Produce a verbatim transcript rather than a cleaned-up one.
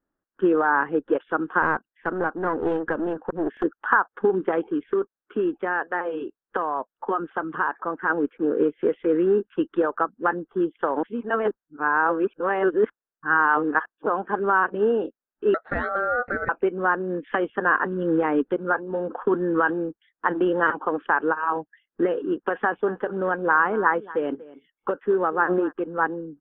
ที่ว่าให้เกียรติสัมภาษณ์สำหรับน้องเองก็มีความรู้สึกภาคภูมิใจที่สุดที่จะได้ตอบความสัมภาษณ์ของทางวิทยุเอเชียเสรีที่เกี่ยวกับวันที่สองสิงหาคมวิทยุสองธันวาคมนี้อีกเป็นวันไสสนะอันยิ่งใหญ่เป็นวันมงคลวันอันดีงามของชาติลาวและอีกประชาชนจำนวนหลายหลายแสนก็ถือว่าวันนี้เป็นวัน